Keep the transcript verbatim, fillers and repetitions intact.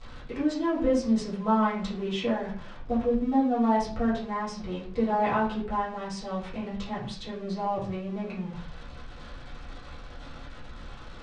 It was no business of mine, to be sure, but with none the less pertinacity did I occupy myself in attempts to resolve the enigma.